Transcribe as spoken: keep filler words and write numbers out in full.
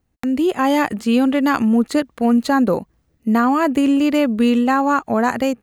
ᱜᱟᱱᱫᱷᱤ ᱟᱭᱟᱜ ᱡᱤᱭᱚᱱ ᱨᱮᱱᱟᱜ ᱢᱩᱪᱟᱹᱫ ᱯᱳᱱ ᱪᱟᱸᱫᱳ ᱱᱟᱣᱟ ᱫᱤᱞᱞᱤ ᱨᱮ ᱵᱤᱲᱞᱟᱣᱟᱜ ᱚᱲᱟᱜ ᱨᱮᱭ